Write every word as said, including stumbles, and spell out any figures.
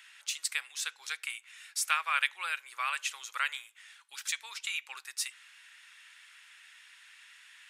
čínském úseku řeky stává regulérní válečnou zbraní, už připouštějí politici,